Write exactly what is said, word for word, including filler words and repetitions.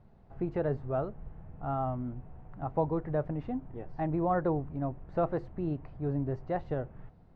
feature as well um, uh, for go to definition. Yes. And we wanted to, you know, surface speak using this gesture.